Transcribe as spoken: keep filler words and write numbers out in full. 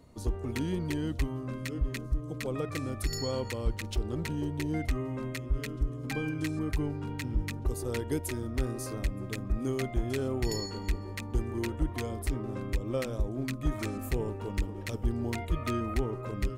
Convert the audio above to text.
Zapulini ego Okwalaka na tikwa abajucha na mbini edo Mali nwego Cause I get immense and them know the air word. Them go do their thing and while I won't give a fuck on it. I be monkey they walk on it.